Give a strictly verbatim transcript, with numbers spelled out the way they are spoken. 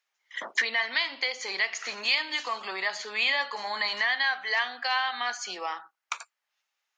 Finalmente se irá extinguiendo y concluirá su vida como una enana blanca masiva.